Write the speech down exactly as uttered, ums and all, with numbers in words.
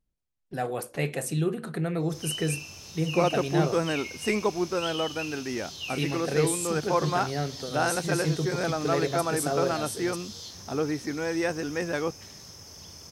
La Huasteca. Sí, lo único que no me gusta es que es bien Cuatro puntos en contaminado. el, cinco puntos en el orden del día. Sí, Artículo Monterrey es segundo de súper forma, contaminado en todo. dadas las Sí se siente un sesiones de la poquito el aire Honorable más Cámara de pesado Diputados de de la las Nación ciudades. a los diecinueve días del mes de agosto